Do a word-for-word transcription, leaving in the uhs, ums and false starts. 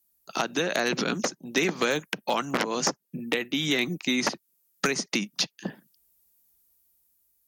Other albums they worked on was Daddy Yankee's Prestige.